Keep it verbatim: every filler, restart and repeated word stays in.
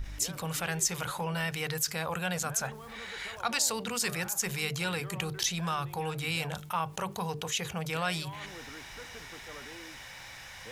konferenci vrcholné vědecké organizace. Aby soudruzi vědci věděli, kdo třímá kolo dějin a pro koho to všechno dělají,